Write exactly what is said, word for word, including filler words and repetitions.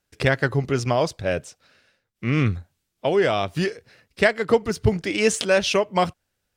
Kerkerkumpels Mauspads. Mm. Oh ja, wir kerkerkumpels punkt de slash shop macht